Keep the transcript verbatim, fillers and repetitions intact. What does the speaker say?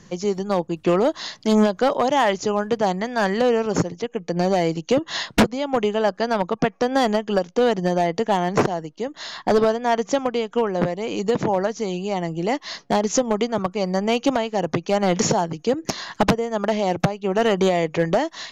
ചെയ്ത് നോക്കിക്കോളൂ. നിങ്ങൾക്ക് ഒരാഴ്ച കൊണ്ട് തന്നെ നല്ലൊരു റിസൾട്ട് കിട്ടുന്നതായിരിക്കും. പുതിയ മുടികളൊക്കെ നമുക്ക് പെട്ടെന്ന് തന്നെ കിളിർത്ത് വരുന്നതായിട്ട് കാണാൻ സാധിക്കും. അതുപോലെ നരച്ച മുടിയൊക്കെ ഉള്ളവർ ഇത് ഫോളോ ചെയ്യുകയാണെങ്കിൽ നരച്ച മുടി നമുക്ക് എന്നേക്കുമായി കറുപ്പിക്കാനായിട്ട് സാധിക്കും. അപ്പോൾ ഇത് നമ്മുടെ ഹെയർ പാക്ക് ഇവിടെ റെഡി ആയിട്ടുണ്ട്.